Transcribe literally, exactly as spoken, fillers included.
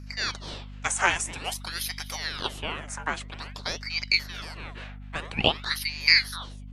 Das heißt, muskulische Bewegungen führen zum Beispiel den Dreh, wenn du ihn